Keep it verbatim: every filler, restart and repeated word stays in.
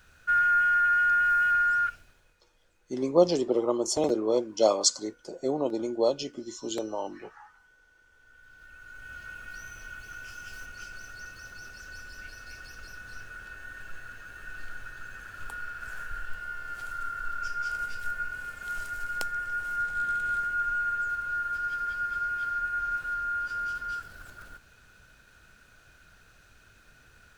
Il linguaggio di programmazione del web JavaScript è uno dei linguaggi più diffusi al mondo.